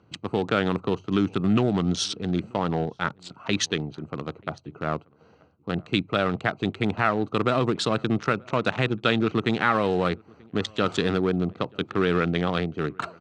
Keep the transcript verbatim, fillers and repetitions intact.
before going on, of course, to lose to the Normans in the final at Hastings in front of a capacity crowd, when key player and captain King Harold got a bit overexcited and tried to head a dangerous-looking arrow away, misjudged it in the wind and copped a career-ending eye injury.